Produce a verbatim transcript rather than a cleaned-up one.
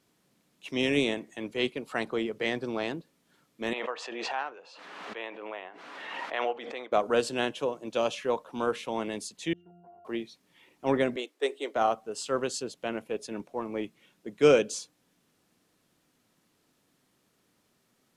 community and, and vacant, frankly, abandoned land. Many of our cities have this abandoned land. And we'll be thinking about residential, industrial, commercial, and institutional properties. And we're going to be thinking about the services, benefits, and importantly, the goods